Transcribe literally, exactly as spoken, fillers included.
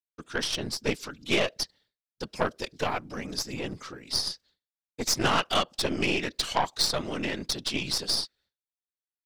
for Christians, they forget the part that God brings the increase. It's not up to me to talk someone into Jesus.